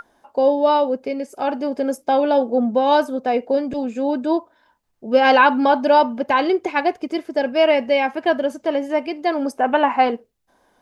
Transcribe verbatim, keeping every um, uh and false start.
قوة وتنس أرضي وتنس طاولة وجمباز وتايكوندو وجودو وألعاب مضرب. اتعلمت حاجات كتير في تربية رياضية على فكرة، دراستها لذيذة جدا ومستقبلها حلو.